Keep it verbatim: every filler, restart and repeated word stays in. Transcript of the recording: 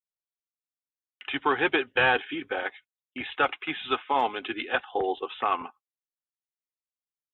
To prohibit bad feedback, he stuffed pieces of foam into the F-holes of some.